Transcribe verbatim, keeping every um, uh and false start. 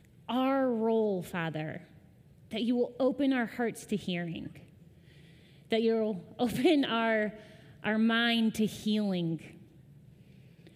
our role, Father, that you will open our hearts to hearing, that you'll open our, our mind to healing,